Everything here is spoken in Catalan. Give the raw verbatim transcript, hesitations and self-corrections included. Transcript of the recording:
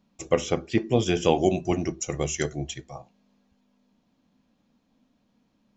perceptibles des d'algun punt d'observació principal.